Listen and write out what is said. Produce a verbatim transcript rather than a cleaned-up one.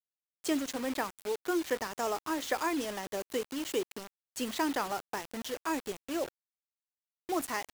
建筑成本涨幅更是达到了二十二年来的最低水平，仅上涨了 百分之二点六。木材